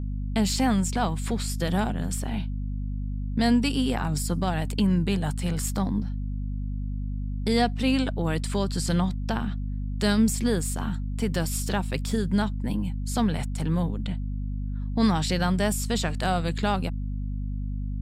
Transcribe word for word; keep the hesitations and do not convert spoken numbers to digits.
En känsla av fosterrörelser. Men det är alltså bara ett inbillat tillstånd. I april år tvåtusenåtta döms Lisa till dödsstraff för kidnappning som lett till mord. Hon har sedan dess försökt överklaga